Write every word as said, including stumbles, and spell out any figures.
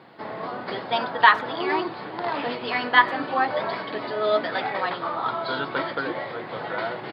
Do the same to the back of the earring. Push the earring back and forth and just twist it a little bit like you're winding a watch. So just like put it like the drag.